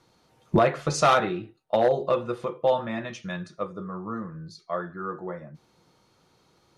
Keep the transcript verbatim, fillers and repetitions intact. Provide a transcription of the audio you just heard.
Like Fossati, all of the football management of the Maroons are Uruguayan.